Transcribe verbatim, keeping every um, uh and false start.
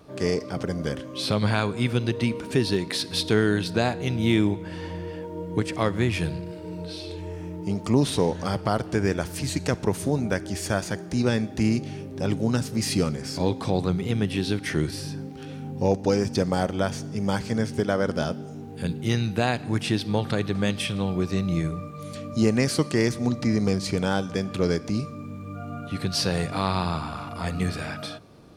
que aprender. Somehow even the deep physics stirs that in you which are visions. Incluso, aparte de la física profunda, quizás activa en ti algunas visiones. I'll call them images of truth. O puedes llamarlas imágenes de la verdad. And in that which is multidimensional within you, y en eso que es multidimensional dentro de ti, you can say, ah, I knew that.